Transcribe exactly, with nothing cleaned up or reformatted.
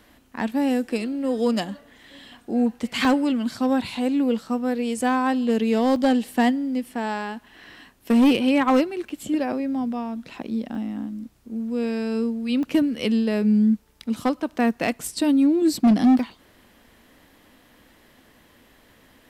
عارفة كأنه غنى، وبتتحول من خبر حلو لخبر يزعل، لرياضة، الفن. ف فهي هي عوامل كتير قوي مع بعض الحقيقة يعني. و... ويمكن ال... الخلطة بتاعت اكسترا نيوز من انجح